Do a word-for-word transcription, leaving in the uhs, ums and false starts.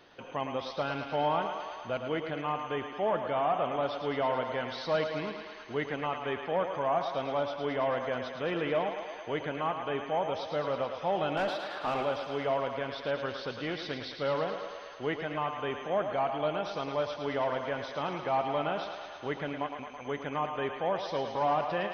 from the standpoint that we cannot be for God unless we are against Satan. We cannot be for Christ unless we are against Belial. We cannot be for the Spirit of holiness unless we are against every seducing spirit. We cannot be for godliness unless we are against ungodliness. We, can, we cannot be for sobriety